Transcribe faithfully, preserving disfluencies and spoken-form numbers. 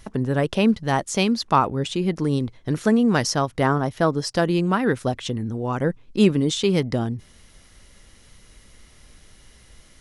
happened that I came to that same spot where she had leaned, and flinging myself down, I fell to studying my reflection in the water, even as she had done.